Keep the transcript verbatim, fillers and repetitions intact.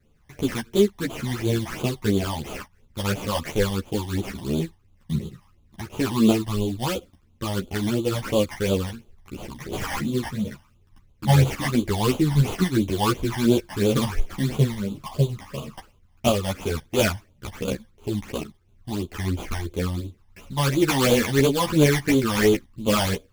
Because I think that you raised something else that I saw a trailer for recently. I can't remember what, but I know that I saw a trailer for something else. Oh, Scooby Doors is in Scooby Doors, isn't it? Trailer? Homefront. Oh, that's it. Yeah, that's it. Homefront. When it comes right down. But either way, I mean, it wasn't anything great, but